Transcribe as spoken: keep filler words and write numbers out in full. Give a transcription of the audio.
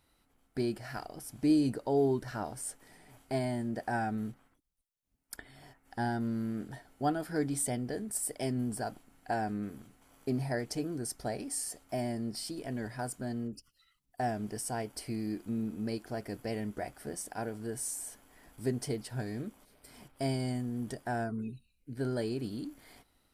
big house, big old house, and um, um, one of her descendants ends up um, inheriting this place, and she and her husband um, decide to m- make like a bed and breakfast out of this vintage home. And um, the lady